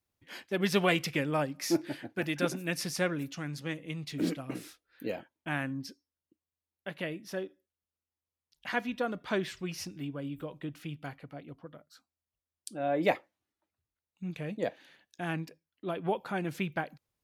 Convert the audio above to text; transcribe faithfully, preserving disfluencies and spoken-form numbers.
there is a way to get likes, but it doesn't necessarily transmit into stuff. Yeah. And okay, so have you done a post recently where you got good feedback about your product? Uh, yeah. Okay. Yeah. And like, what kind of feedback